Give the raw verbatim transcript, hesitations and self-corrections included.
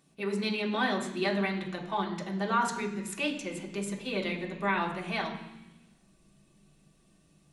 It was nearly a mile to the other end of the pond, and the last group of skaters had disappeared over the brow of the hill.